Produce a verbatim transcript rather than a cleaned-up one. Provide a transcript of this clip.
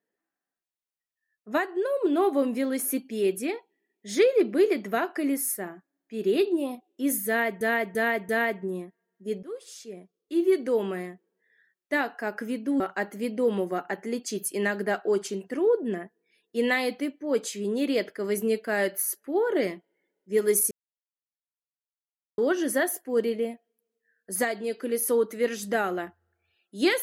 В одном новом велосипеде жили-были два колеса, переднее и заднее, ведущее и ведомое. Так как ведущего от ведомого отличить иногда очень трудно, и на этой почве нередко возникают споры, велосипедисты тоже заспорили. Заднее колесо утверждало: если